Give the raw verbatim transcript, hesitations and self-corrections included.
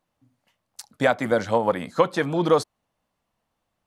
piaty verš hovorí, choďte v múdrosti